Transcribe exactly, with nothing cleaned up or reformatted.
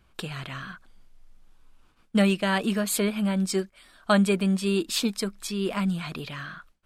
받게 하라. 너희가 이것을 행한즉 언제든지 실족지 아니하리라.